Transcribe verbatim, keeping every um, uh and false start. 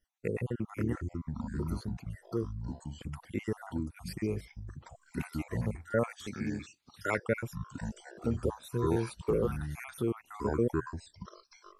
él viene de tu sentimiento, de tu vida, así es, y sacas, entonces todo eso yo